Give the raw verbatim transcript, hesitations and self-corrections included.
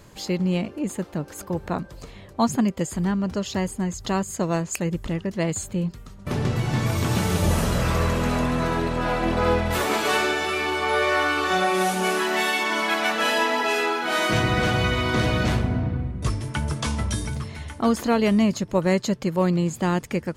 opširnije iza tog skupa. Ostanite sa nama do šesnaest časova, slijedi pregled vesti. Australija neće povećati vojne izdatke kako